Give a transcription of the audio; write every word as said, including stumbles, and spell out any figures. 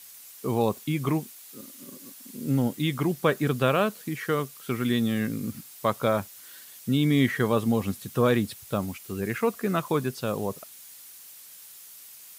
Вот. И гру ну, и группа Ирдорат еще, к сожалению, пока не имеющая возможности творить, потому что за решеткой находится. Вот.